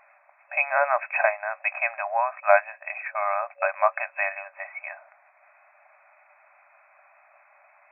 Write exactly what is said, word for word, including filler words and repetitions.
Ping An of China became the world's largest insurer by market value this year.